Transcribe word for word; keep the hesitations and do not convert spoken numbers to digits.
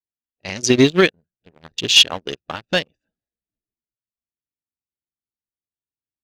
As it is written, the righteous shall live by faith.